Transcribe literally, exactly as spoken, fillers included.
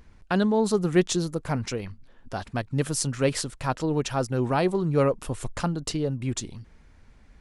Animals are the riches of the country, that magnificent race of cattle which has no rival in Europe for fecundity and beauty.